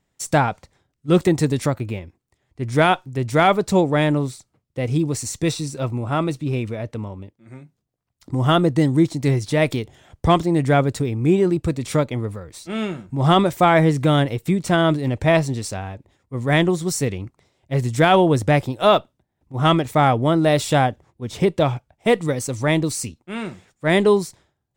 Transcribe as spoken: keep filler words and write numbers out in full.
stopped, looked into the truck again. The, dri- the driver told Randles that he was suspicious of Muhammad's behavior at the moment. Mm-hmm. Muhammad then reached into his jacket, prompting the driver to immediately put the truck in reverse. Mm. Muhammad fired his gun a few times in the passenger side, where Randles was sitting. As the driver was backing up, Muhammad fired one last shot, which hit the headrest of Randles' seat. Mm. Randles